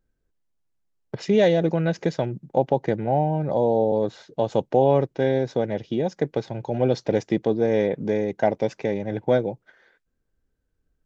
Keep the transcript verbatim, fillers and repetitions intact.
Sí, hay algunas que son o Pokémon o, s- o soportes o energías que pues son como los tres tipos de, de cartas que hay en el juego.